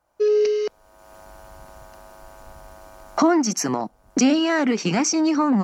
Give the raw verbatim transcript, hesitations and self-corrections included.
本日も ジェイアール 東日本